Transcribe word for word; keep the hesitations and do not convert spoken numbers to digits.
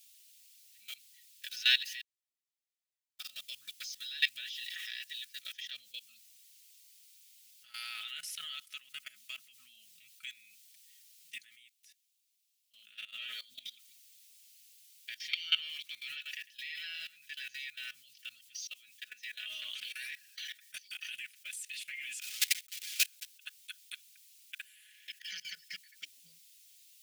تمام. ترزع لي فيها على بابلو، بس بالله عليك بلاش الايحاءات اللي بتبقى في شابو بابلو. آه انا اصلا اكتر اغنيه بحبها لبابلو ممكن ديناميت. آه كان في اغنيه بابلو كان بيقول لك كانت ليله بنت لذينه عملت انا قصه بنت لذينه. اه عارف بس مش فاكر اسمها، انا فاكر الكوبليه ده.